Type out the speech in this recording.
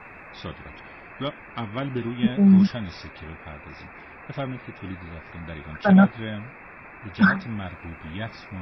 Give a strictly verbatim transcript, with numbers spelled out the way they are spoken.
صادرات. اول به روی روشن سکه بپردازیم. بفرمایید که تولید رفتن در ایران چقدر به جهت مرغوبیت